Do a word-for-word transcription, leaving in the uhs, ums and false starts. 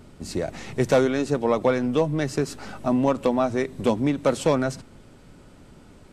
Esta violencia por la cual en dos meses han muerto más de dos mil personas.